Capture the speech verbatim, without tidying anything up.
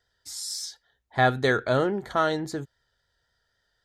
have their own kinds of